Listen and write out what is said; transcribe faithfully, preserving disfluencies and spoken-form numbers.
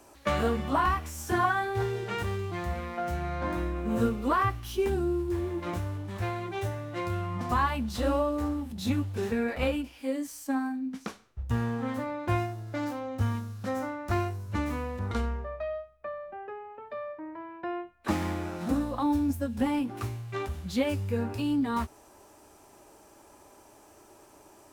The black sun, the black cube. By Jove, Jupiter ate his sons. Who owns the bank? Jacob Enoch.